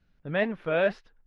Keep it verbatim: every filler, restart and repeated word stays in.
The men first,